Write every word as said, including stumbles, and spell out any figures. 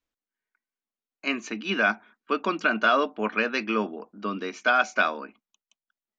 Enseguida fue contratado por Rede Globo, donde está hasta hoy.